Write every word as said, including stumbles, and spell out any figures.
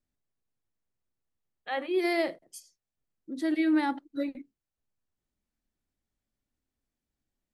अरे चलिए मैं आपको एक